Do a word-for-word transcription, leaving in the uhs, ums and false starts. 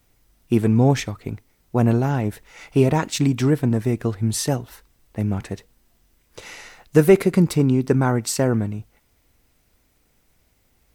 Even more shocking, when alive, he had actually driven the vehicle himself, they muttered. The vicar continued the marriage ceremony.